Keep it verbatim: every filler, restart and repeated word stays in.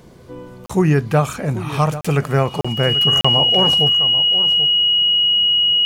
Goeiedag en hartelijk welkom bij het programma Orgel.